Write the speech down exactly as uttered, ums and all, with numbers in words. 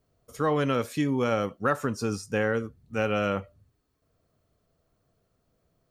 throw in a few uh, references there that uh,